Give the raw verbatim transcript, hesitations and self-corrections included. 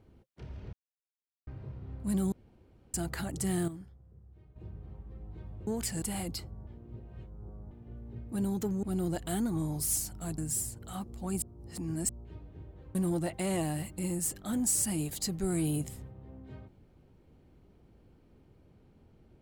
When all are cut down, water dead. When all the when all the animals are, are poisonous, when all the air is unsafe to breathe.